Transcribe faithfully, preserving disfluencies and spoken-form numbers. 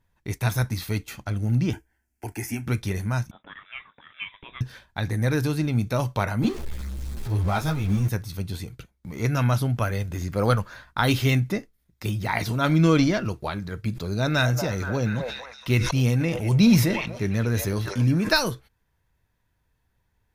estar satisfecho algún día, porque siempre quieres más. Al tener deseos ilimitados para mí, pues vas a vivir insatisfecho siempre. Es nada más un paréntesis, pero bueno, hay gente que ya es una minoría, lo cual, repito, es ganancia, es bueno, que tiene o dice tener deseos ilimitados.